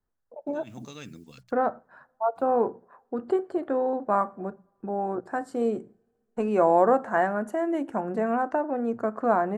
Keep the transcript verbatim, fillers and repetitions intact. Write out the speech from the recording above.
분명히 효과가 있는 것 같아요. 그러 맞아. 오티티도 막 뭐 뭐 사실 되게 여러 다양한 채널이 경쟁을 하다 보니까 그 안에